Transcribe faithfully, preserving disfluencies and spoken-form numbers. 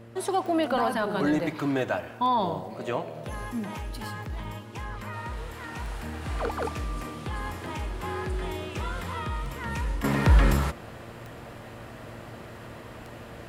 선수가 꾸밀 거라고 생각하는데. 올림픽 금메달. 어. 어 그죠? 음.